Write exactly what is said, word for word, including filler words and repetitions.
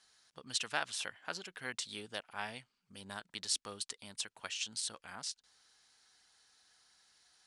But Mister Vavasor, has it occurred to you that I may not be disposed to answer questions so asked?